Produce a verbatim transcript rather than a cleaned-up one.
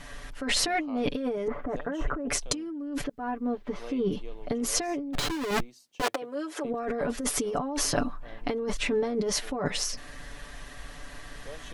For certain it is that earthquakes do move the bottom of the sea, and certain, too, that they move the water of the sea also, and with tremendous force.